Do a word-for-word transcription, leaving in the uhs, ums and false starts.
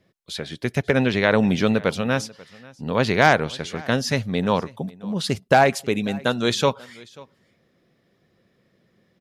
O sea, si usted está esperando llegar a un millón de personas, no va a llegar, o sea, su alcance es menor. ¿Cómo, cómo se está experimentando eso